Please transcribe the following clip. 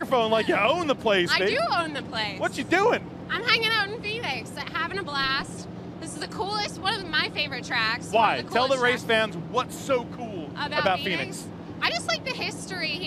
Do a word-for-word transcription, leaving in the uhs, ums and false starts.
phone like you own the place. I baby. do own the place. What you doing? I'm hanging out in Phoenix, having a blast. This is the coolest, one of my favorite tracks. Why? The Tell the race tracks. fans what's so cool about, about Phoenix. Phoenix. I just like the history here.